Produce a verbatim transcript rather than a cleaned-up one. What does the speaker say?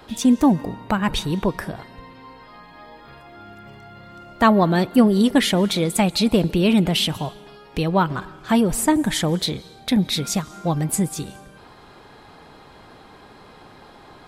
筋动骨扒皮不可。当我们用一个手指在指点别人的时候，别忘了还有三个手指正指向我们自己。